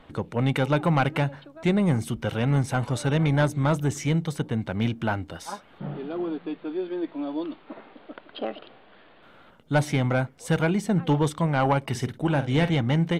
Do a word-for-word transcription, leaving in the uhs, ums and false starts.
Hidropónicas La Comarca tienen en su terreno en San José de Minas más de ciento setenta mil plantas. El agua de treinta días viene con abono. Chévere. La siembra se realiza en tubos con agua que circula diariamente